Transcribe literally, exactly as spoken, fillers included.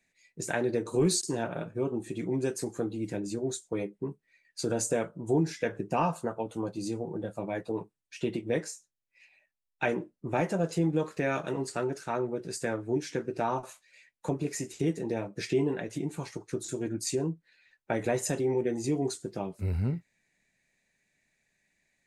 ist eine der größten Hürden für die Umsetzung von Digitalisierungsprojekten, sodass der Wunsch, der Bedarf nach Automatisierung und der Verwaltung stetig wächst. Ein weiterer Themenblock, der an uns herangetragen wird, ist der Wunsch, der Bedarf, Komplexität in der bestehenden I T-Infrastruktur zu reduzieren, bei gleichzeitigem Modernisierungsbedarf. Mhm.